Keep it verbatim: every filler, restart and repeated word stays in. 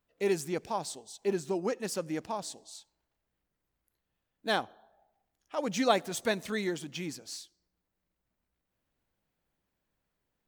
It is the apostles. It is the witness of the apostles. Now, how would you like to spend three years with Jesus?